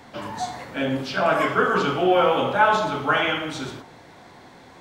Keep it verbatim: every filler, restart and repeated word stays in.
And shall I give rivers of oil and thousands of rams as